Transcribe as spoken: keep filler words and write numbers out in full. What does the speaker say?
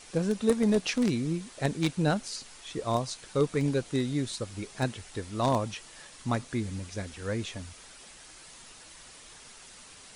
"Does it live in a tree and eat nuts?" she asked, hoping that the use of the adjective large might be an exaggeration.